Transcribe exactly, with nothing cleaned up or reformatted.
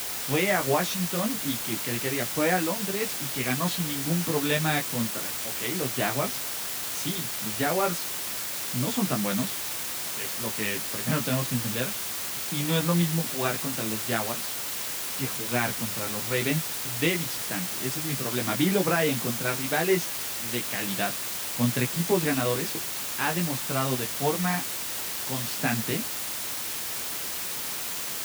fue a Washington y que, que quería, fue a Londres y que ganó sin ningún problema contra, ok, los Jaguars. Sí, los Jaguars no son tan buenos, es lo que primero tenemos que entender. Y no es lo mismo jugar contra los Jaguars que jugar contra los Ravens de visitante. Ese es mi problema. Bill O'Brien contra rivales de calidad, contra equipos ganadores, ha demostrado de forma constante